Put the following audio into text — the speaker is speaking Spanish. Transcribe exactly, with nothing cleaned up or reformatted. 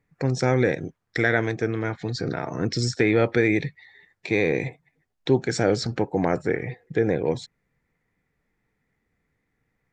responsable claramente no me ha funcionado. Entonces te iba a pedir que tú que sabes un poco más de, de negocio.